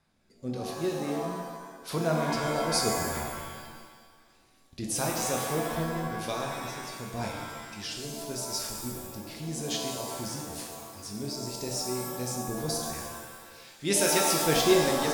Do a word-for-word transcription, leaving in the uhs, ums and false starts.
und auf ihr Leben fundamentale Auswirkungen haben. Die Zeit dieser vollkommenen Bewahrung ist jetzt vorbei. Die Schonfrist ist vorüber. Die Krise steht auch für sie bevor. Und sie müssen sich deswegen dessen bewusst werden. Wie ist das jetzt zu verstehen, wenn Jesus